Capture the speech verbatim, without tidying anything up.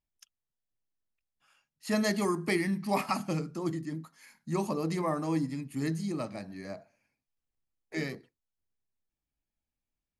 现在就是被人抓的都已经有好多地方都已经绝迹了，感觉。对，